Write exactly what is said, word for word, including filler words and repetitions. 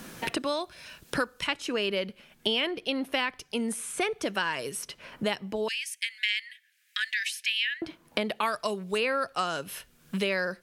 perpetuated, and in fact incentivized that boys and men understand and are aware of their